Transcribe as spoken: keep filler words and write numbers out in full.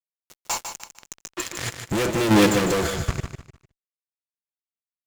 Нет, мне некогда.